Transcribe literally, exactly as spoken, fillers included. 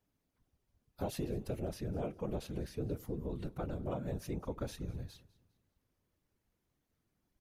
Ha sido internacional con la Selección de fútbol de Panamá en cinco ocasiones.